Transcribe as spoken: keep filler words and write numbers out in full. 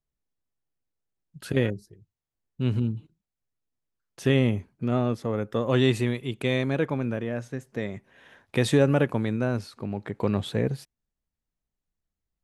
Sí, sí. Ujú. Sí, no, sobre todo. Oye, ¿y, si, y qué me recomendarías, este, qué ciudad me recomiendas como que conocer?